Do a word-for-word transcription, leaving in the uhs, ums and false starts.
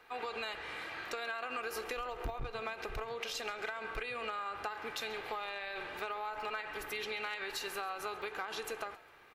Godine to je naravno rezultiralo pobedom, eto prvo učešće na Grand Prix-u, na takmičenju koje je verovatno najprestižnije i najveće za, za odbojkašice. Tako